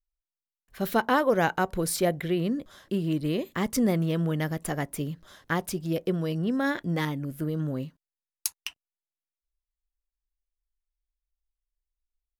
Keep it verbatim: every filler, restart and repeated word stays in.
Baba agũra apple cia green igĩrĩ, atinania ĩmwe na gatagatĩ, atigia ĩmwe ng'ima na nuthu ĩmwe.